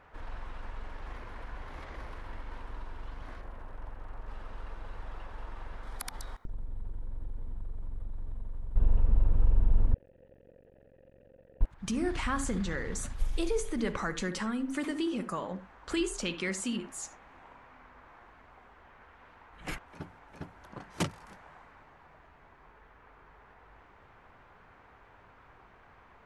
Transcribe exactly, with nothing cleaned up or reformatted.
Dear passengers, it is the departure time for the vehicle. Please take your seats.